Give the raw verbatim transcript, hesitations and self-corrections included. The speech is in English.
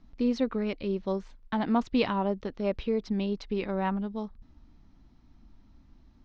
These are great evils, and it must be added that they appear to me to be irremediable.